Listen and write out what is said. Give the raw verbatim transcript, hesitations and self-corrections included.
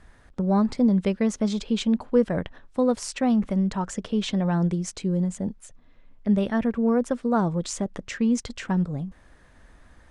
The wanton and vigorous vegetation quivered, full of strength and intoxication around these two innocents, and they uttered words of love which set the trees to trembling.